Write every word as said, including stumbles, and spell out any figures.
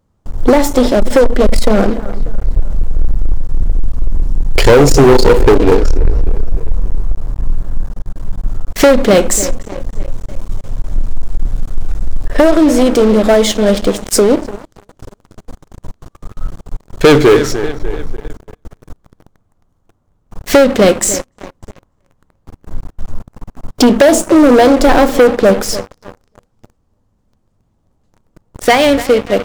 Lass dich auf Philplex hören. Grenzenlos auf Philplex. Philplex. Hören Sie den Geräuschen richtig zu? Philplex. Philplex. Die besten Momente auf Philplex. Sei ein Philplex.